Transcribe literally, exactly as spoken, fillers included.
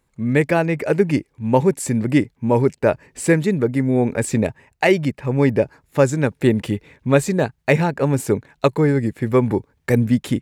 Mechanic ꯑꯗꯨꯒꯤ ꯃꯍꯨꯠ ꯁꯤꯟꯕꯒꯤ ꯃꯍꯨꯠꯇ ꯁꯦꯝꯖꯤꯟꯕꯒꯤ ꯃꯑꯣꯡ ꯑꯁꯤꯅ ꯑꯩꯒꯤ ꯊꯝꯃꯣꯏꯗ ꯐꯖꯅ ꯄꯦꯟꯈꯤ, ꯃꯁꯤꯅ ꯑꯩꯍꯥꯛ ꯑꯃꯁꯨꯡ ꯑꯀꯣꯏꯕꯒꯤ ꯐꯤꯕꯝꯕꯨ ꯀꯟꯕꯤꯈꯤ ꯫